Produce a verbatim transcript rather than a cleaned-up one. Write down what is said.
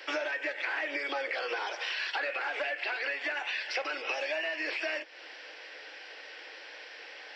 तुझं राज्य काय निर्माण करणार? अरे बाळासाहेब ठाकरेच्या समान बरगड्या दिसतात.